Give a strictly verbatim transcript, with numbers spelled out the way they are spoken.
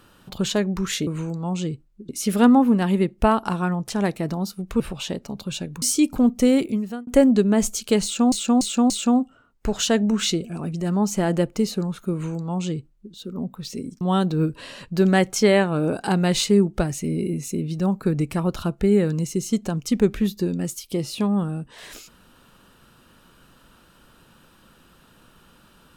entre chaque bouchée que vous mangez. Si vraiment vous n'arrivez pas à ralentir la cadence, vous pouvez fourchette entre chaque bouchée. Aussi comptez une vingtaine de mastications pour chaque bouchée. Alors évidemment, c'est adapté selon ce que vous mangez, selon que c'est moins de, de matière à mâcher ou pas. C'est, c'est évident que des carottes râpées nécessitent un petit peu plus de mastication.